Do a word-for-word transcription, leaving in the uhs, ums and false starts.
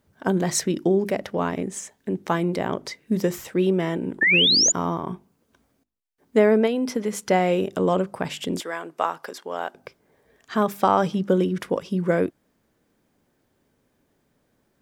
unless we all get wise and find out who the three men really are. There remain to this day a lot of questions around Barker's work, how far he believed what he wrote,